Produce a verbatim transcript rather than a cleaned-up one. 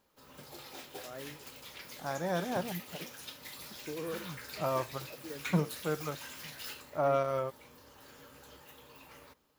भाई अरे अरे अरे अरे फिर लो